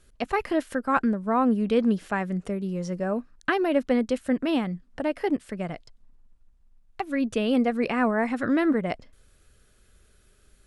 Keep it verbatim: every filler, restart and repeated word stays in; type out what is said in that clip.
If I could have forgotten the wrong you did me five and thirty years ago, I might have been a different man, but I couldn't forget it. Every day and every hour I have remembered it.